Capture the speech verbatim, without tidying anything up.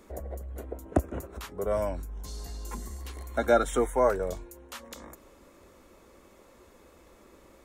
But um, I got it so far, y'all.